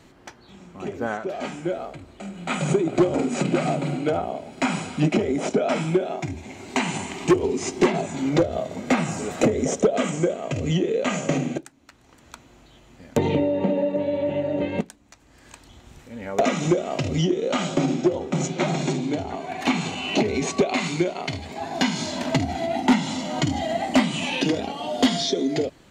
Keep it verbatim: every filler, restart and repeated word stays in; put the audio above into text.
Like that. Stop now. Say don't stop now. You can't stop now. Don't stop now. Can't stop now. Yeah. yeah. Anyhow, that's now. Yeah. Don't stop now. Can't stop now. Yeah. Show up.